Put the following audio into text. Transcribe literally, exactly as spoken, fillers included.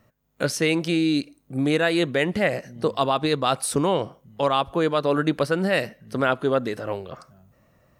Saying कि मेरा ये बेंट है तो अब आप ये बात सुनो और आपको ये बात ऑलरेडी पसंद है तो मैं आपको ये बात देता रहूँगा.